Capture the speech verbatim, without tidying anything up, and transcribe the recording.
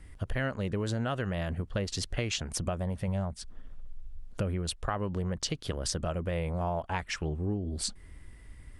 Apparently, there was another man who placed his patients above anything else, though he was probably meticulous about obeying all actual rules.